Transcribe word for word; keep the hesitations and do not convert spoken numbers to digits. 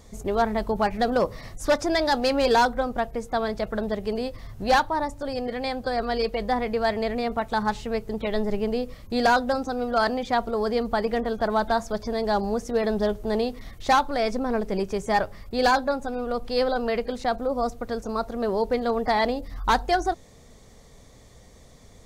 నివారణకు పట్టణంలో స్వచ్ఛందంగా మేమే లాక్డౌన్ ప్రకటిస్తామని చెప్పడం జరిగింది. వ్యాపారస్తులు ఈ నిర్ణయంతో ఎమ్మెల్యే పెద్దారెడ్డి వారి నిర్ణయం పట్ల హర్షం వ్యక్తం చేయడం జరిగింది. ఈ లాక్డౌన్ సమయంలో అన్ని షాపులు ఉదయం పది గంటల తర్వాత స్వచ్ఛందంగా మూసివేయడం జరుగుతుందని షాపుల యజమానులు తెలియజేశారు. ఈ లాక్డౌన్ సమయంలో కేవలం మెడికల్ షాపులు, హాస్పిటల్స్ మాత్రమే ఓపెన్ లో ఉంటాయని, అత్యవసర